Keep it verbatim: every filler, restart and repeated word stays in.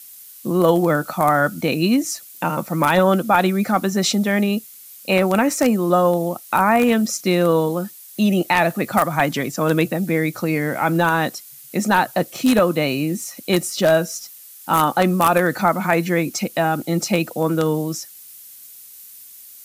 lower carb days uh, for my own body recomposition journey. And when I say low, I am still eating adequate carbohydrates. I want to make that very clear. I'm not, it's not a keto days. It's just uh, a moderate carbohydrate t- um, intake on those